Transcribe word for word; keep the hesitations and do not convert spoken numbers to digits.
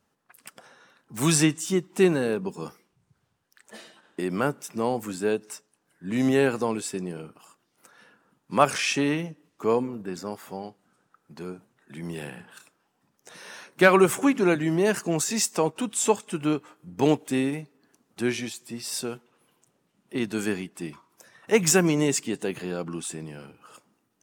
Vous étiez ténèbres, et maintenant vous êtes lumière dans le Seigneur. Marchez comme des enfants de lumière. Car le fruit de la lumière consiste en toutes sortes de bonté, de justice et de vérité. Examinez ce qui est agréable au Seigneur.